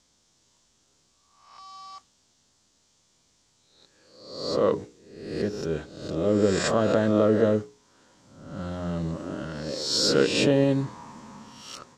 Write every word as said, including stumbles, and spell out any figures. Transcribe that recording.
So get the logo, the tri-band logo. Um, search in.